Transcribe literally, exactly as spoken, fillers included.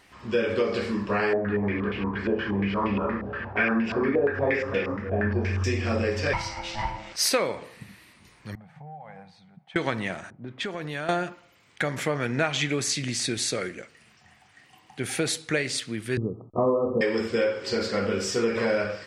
They've got different branding and different positionings on them, and so we're going to taste them and just see how they taste. So, number four is the Turonia. The Turonia come from an argilo-siliceous soil. The first place we visit. Oh, okay, with the, so it's got a bit of silica,